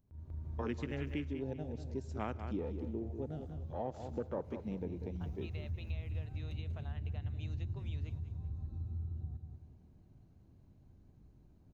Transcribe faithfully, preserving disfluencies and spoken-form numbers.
Originality जो है ना उसके साथ किया है कि लोगों को ना ऑफ द टॉपिक नहीं लगे कहीं पे। रैपिंग ऐड कर दियो ये फलाना ठिकाना, म्यूजिक को म्यूजिक